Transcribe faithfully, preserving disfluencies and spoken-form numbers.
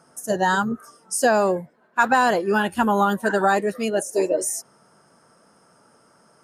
to them. So how about it? You want to come along for the ride with me? Let's do this.